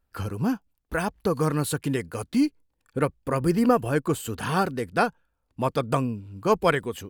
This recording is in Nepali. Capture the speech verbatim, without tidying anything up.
घरमा प्राप्त गर्न सकिने गति र प्रविधिमा भएको सुधार देख्दा म त दङ्ग परेको छु।